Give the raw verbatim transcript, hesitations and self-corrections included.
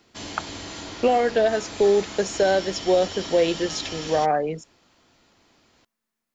Florida has called for service workers' wages to rise.